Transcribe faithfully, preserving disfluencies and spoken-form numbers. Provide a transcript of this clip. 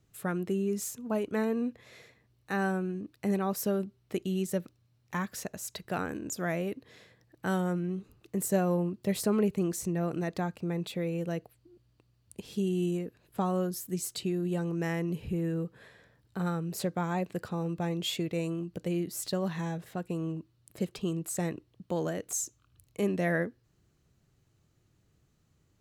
from these white men. Um, and then also the ease of access to guns, right? Um, and so there's so many things to note in that documentary. Like, he follows these two young men who um, survived the Columbine shooting, but they still have fucking fifteen cent bullets in their